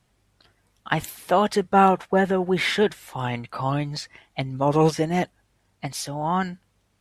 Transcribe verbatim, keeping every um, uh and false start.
I thought about whether we should find coins and models in it, and so on.